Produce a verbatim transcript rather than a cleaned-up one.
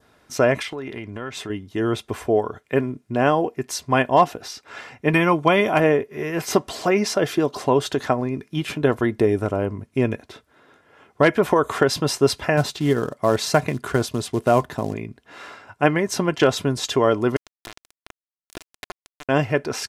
It's actually a nursery years before, and now it's my office. And in a way, I it's a place I feel close to Colleen each and every day that I'm in it. Right before Christmas this past year, our second Christmas without Colleen, I made some adjustments to our living room. I had to